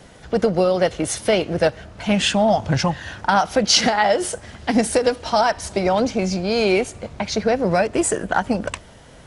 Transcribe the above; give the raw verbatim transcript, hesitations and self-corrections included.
with the world at his feet, with a penchant, penchant. Uh, for jazz and a set of pipes beyond his years. Actually, whoever wrote this, I think